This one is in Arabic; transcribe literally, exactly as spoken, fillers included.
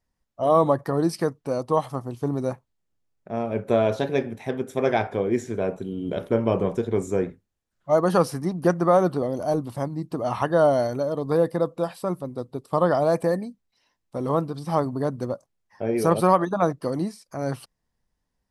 اه، ما الكواليس كانت تحفه في الفيلم ده. اه انت شكلك بتحب تتفرج على الكواليس بتاعت الافلام بعد ما بتخلص زي. اه يا باشا، اصل دي بجد بقى اللي بتبقى من القلب، فاهم؟ دي بتبقى حاجه لا اراديه كده بتحصل، فانت بتتفرج عليها تاني، فاللي هو انت بتضحك بجد بقى. بس انا ايوه. بصراحه بعيدا عن الكواليس، انا